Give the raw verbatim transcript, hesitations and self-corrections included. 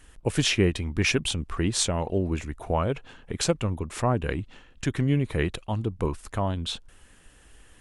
Officiating bishops and priests are always required, except on Good Friday, to communicate under both kinds.